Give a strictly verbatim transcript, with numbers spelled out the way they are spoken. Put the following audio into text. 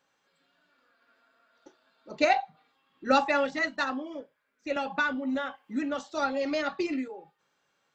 OK? L'on fait un geste d'amour, c'est leur bas moun nan, yon nan soirée mais en pile yo.